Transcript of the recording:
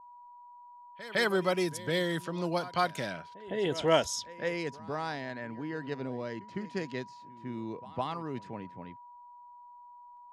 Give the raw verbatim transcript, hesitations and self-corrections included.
Hey everybody, it's Barry from the What Podcast. Hey, it's Russ. Hey, it's Brian, and we are giving away two tickets to Bonnaroo twenty twenty.